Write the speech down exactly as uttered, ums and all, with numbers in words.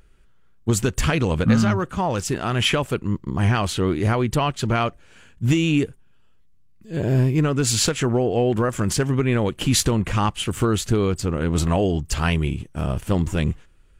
was the title of it. Mm. As I recall, it's on a shelf at my house. So how he talks about the, uh, you know, this is such a old reference. Everybody know what Keystone Cops refers to. It's a, it was an old-timey uh, film thing.